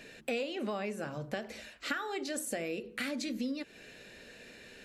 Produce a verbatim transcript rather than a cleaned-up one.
Em voz alta, how would you say adivinha?